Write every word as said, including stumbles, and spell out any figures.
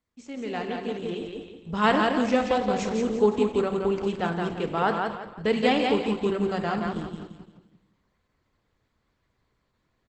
سے ملانے کے لیے بھارت پوجا پر مشہور کوٹی پورم پل کی تعمیر کے بعد دریائے کوٹی پورم کا نام ہی